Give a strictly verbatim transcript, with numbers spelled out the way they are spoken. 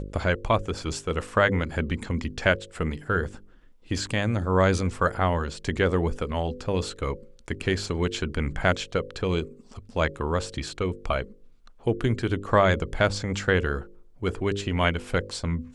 the hypothesis that a fragment had become detached from the Earth. He scanned the horizon for hours together with an old telescope, the case of which had been patched up till it looked like a rusty stovepipe, hoping to descry the passing trader with which he might effect some